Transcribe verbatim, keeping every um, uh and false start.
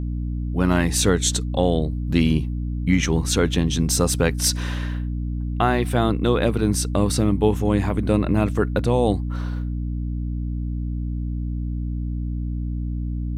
When I searched all the usual search engine suspects, I found no evidence of Simon Beaufoy having done an advert at all.